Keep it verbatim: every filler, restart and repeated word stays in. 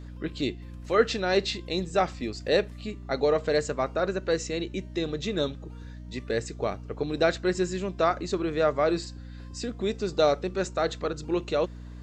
Porque Fortnite em desafios. Epic agora oferece avatares da P S N e tema dinâmico de P S quatro. A comunidade precisa se juntar e sobreviver a vários circuitos da tempestade para desbloquear